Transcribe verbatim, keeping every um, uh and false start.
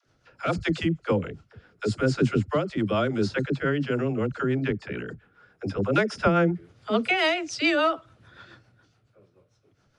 Have to keep going. This message was brought to you by Miz Secretary General, North Korean Dictator. Until the next time. Okay, see you.